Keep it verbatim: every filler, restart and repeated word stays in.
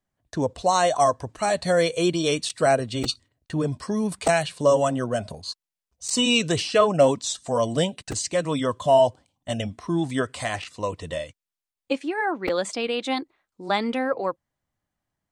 to apply our proprietary eighty-eight strategies to improve cash flow on your rentals. See the show notes for a link to schedule your call and improve your cash flow today. If you're a real estate agent, lender, or